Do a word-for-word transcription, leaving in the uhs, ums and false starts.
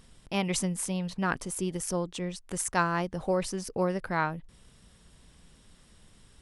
Anderson seemed not to see the soldiers, the sky, the horses, or the crowd.